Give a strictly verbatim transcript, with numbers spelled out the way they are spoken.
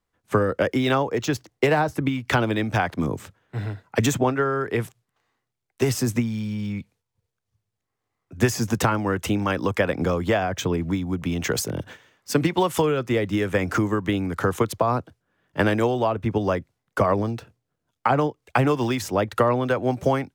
For, uh, you know, it just, it has to be kind of an impact move. Mm-hmm. I just wonder if this is the, this is the time where a team might look at it and go, yeah, actually, we would be interested in it. Some people have floated out the idea of Vancouver being the Kerfoot spot. And I know a lot of people like Garland. I don't, I know the Leafs liked Garland at one point.